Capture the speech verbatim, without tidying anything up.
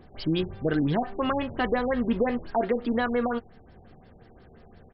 sih melihat pemain cadangan di bench Argentina memang